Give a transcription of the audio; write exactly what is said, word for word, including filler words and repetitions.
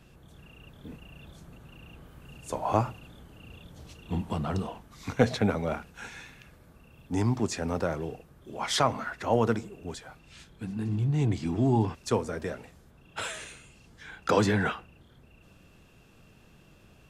走啊！往往哪儿走？陈长官，您不前头带路，我上哪儿找我的礼物去？那您那礼物就在店里。高先生，